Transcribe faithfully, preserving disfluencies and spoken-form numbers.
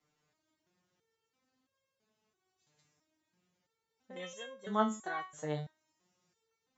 Режим демонстрации.